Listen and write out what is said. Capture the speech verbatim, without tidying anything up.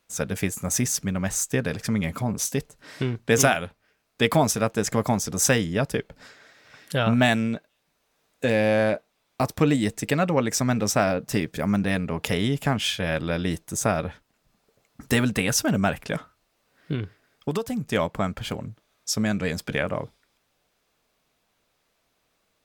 så här, det finns nazism inom S D, det är liksom inget konstigt. Mm. Det är så här, det är konstigt att det ska vara konstigt att säga typ. Ja. Men eh, att politikerna då liksom ändå så här typ, ja men det är ändå okej okay, kanske, eller lite så här, det är väl det som är det märkliga. Mm. Och då tänkte jag på en person som jag ändå är inspirerad av.